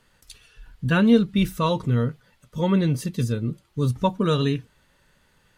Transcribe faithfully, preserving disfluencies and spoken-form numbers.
Daniel P. Faulkner, a prominent citizen, was popularly